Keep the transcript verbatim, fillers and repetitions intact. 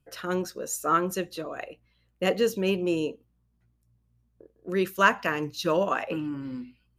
tongues with songs of joy. That just made me reflect on joy. Mm.